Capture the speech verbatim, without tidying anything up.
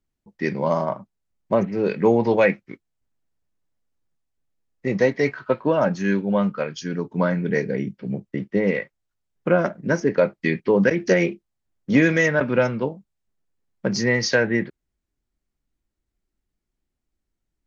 っていうのは、まず、ロードバイク。で、大体価格はじゅうごまんからじゅうろくまん円ぐらいがいいと思っていて、これはなぜかっていうと、大体有名なブランド、まあ自転車で